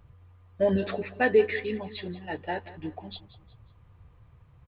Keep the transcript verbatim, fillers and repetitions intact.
On ne trouve pas d'écrit mentionnant la date de construction.